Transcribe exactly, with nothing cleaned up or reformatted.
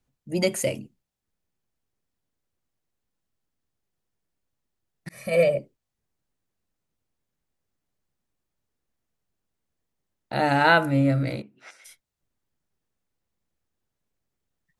Vida que segue. É. Ah, amém, amém.